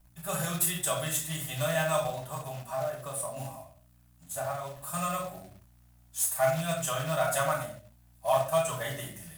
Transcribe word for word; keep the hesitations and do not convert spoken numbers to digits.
ଏକ ହେଉଛି ଚବିଶଟି ହୀନୟାନ ବୌଦ୍ଧ ଗୁମ୍ଫାର ଏକ ସମୂହ, ଯାହାର ଉତ୍ଖନନକୁ ସ୍ଥାନୀୟ ଜୈନ ରାଜାମାନେ ଅର୍ଥ ଯୋଗାଇ ଦେଇଥିଲେ।